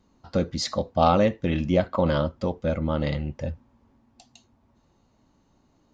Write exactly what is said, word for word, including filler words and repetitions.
Atto episcopale per il diaconato permanente